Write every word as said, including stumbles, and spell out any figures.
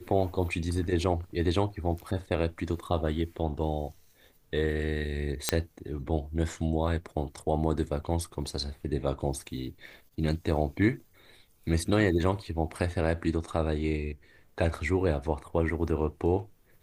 Bon, comme tu disais, des gens, il y a des gens qui vont préférer plutôt travailler pendant euh, sept, euh, bon, neuf mois et prendre trois mois de vacances, comme ça, ça fait des vacances qui ininterrompues. Mais sinon, il y a des gens qui vont préférer plutôt travailler quatre jours et avoir trois jours de repos